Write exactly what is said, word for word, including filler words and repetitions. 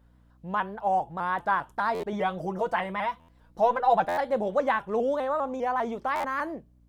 มันออกมาจากใต้เตียงคุณเข้าใจไหมพอมันออกมาจากใต้เตียงผมก็อยากรู้ไงว่ามันมีอะไรอยู่ใต้นั้น